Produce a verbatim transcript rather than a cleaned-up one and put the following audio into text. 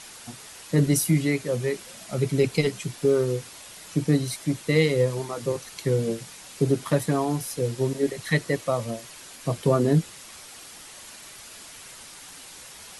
Il y a des sujets avec, avec lesquels tu peux, tu peux discuter et on a d'autres que, que de préférence, euh, vaut mieux les traiter par, euh, par toi-même.